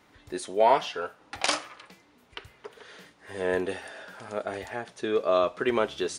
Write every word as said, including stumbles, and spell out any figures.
this washer, and uh, I have to uh, pretty much just